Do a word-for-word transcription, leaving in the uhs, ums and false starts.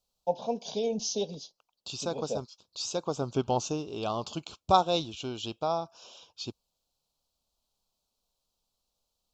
en train de créer une série Tu sais qu'il à veut quoi ça faire. me, tu sais à quoi ça me fait penser? Et à un truc pareil, je j'ai pas, j'ai